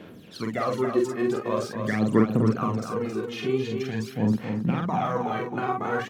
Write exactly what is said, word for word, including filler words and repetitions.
So God's word gets into us, and God's word comes out of us, and is changed and transformed, not by our might, not by our